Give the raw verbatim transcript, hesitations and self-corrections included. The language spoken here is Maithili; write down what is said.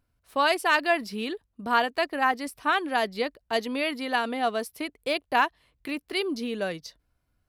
फॉयसागर झील भारतक राजस्थान राज्यक अजमेर जिलामे अवस्थित एकटा कृत्रिम झील अछि।